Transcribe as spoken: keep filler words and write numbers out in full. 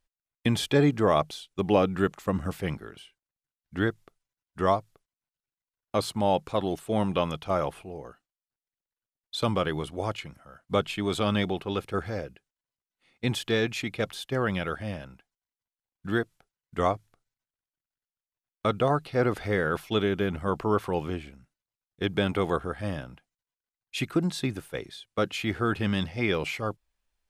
In steady drops, the blood dripped from her fingers. Drip, drop. A small puddle formed on the tile floor. Somebody was watching her, but she was unable to lift her head. Instead, she kept staring at her hand. Drip, drop. A dark head of hair flitted in her peripheral vision. It bent over her hand. She couldn't see the face, but she heard him inhale sharp.